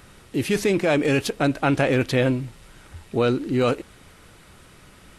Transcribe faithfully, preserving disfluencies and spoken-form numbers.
If you think I'm anti-Eritrean, well, you are